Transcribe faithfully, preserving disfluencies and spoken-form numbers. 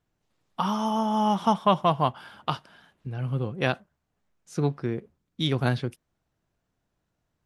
ああ、はははは。あ、なるほど。いや、すごくいいお話を